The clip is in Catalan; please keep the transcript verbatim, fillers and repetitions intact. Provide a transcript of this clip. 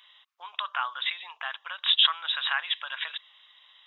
Un total de sis intèrprets són necessaris per a fer el